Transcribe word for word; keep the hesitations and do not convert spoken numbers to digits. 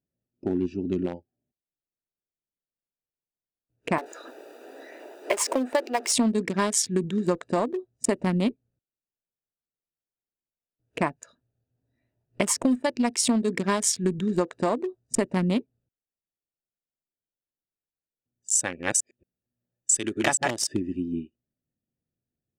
pour le jour de l'an. quatre. Est-ce qu'on fête l'Action de grâce le douze octobre cette année? quatre. Est-ce qu'on fête l'Action de grâce le douze octobre cette année? cinq. C'est le quatorze février.